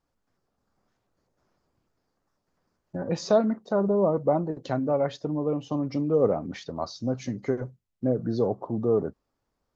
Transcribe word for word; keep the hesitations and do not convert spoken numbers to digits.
Ya eser miktarda var. Ben de kendi araştırmalarım sonucunda öğrenmiştim aslında. Çünkü ne bize okulda öğret